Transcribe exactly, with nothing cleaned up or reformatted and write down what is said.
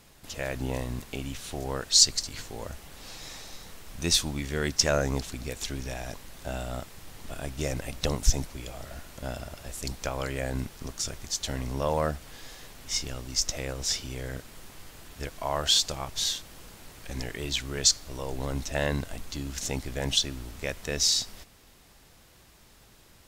C A D yen eighty-four sixty-four. This will be very telling if we get through that. Uh, again, I don't think we are. Uh, I think dollar yen looks like it's turning lower. You see all these tails here. There are stops and there is risk below one ten. I do think eventually we will get this.